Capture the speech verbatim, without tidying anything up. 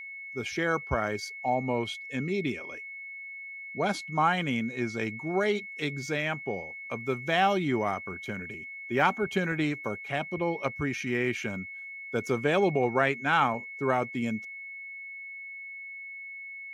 the share price almost immediately. West Mining is a great example of the value opportunity, the opportunity for capital appreciation that's available right now throughout the entire